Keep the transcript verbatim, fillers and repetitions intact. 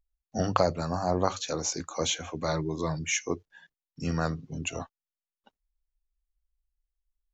اون قبلا هر وقت جلسه کاشف و برگزار میشد میومد اونجا.